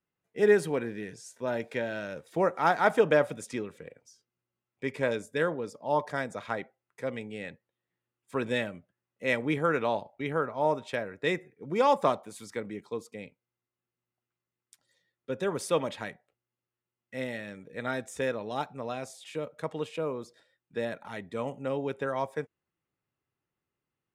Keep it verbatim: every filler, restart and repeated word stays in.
It is what it is. Like, uh, for I, I feel bad for the Steeler fans because there was all kinds of hype coming in for them, and we heard it all. We heard all the chatter. They we all thought this was going to be a close game, but there was so much hype, and and I'd said a lot in the last show, couple of shows that I don't know what their offense